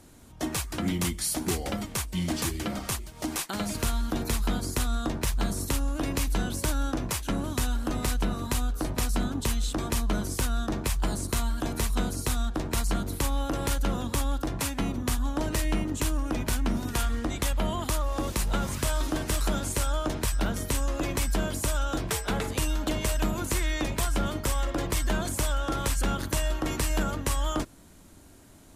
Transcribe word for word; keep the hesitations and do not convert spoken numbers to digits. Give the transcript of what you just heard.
Remix boy دی جی از قهر تو خستم، از دوری میترسم، رو قهر و اداهات بازم چشمامو بستم. از قهر تو خستم، از اطفال و اداهات، ببین محال اینجوری بمونم دیگه باهات. از قهر تو خستم، از دوری میترسم، از این که یه روزی بازم کار بدی دستم. سخت دل میدی اما